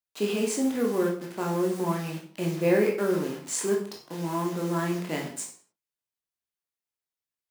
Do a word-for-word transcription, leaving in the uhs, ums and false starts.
She hastened her work the following morning, and very early slipped along the line fence.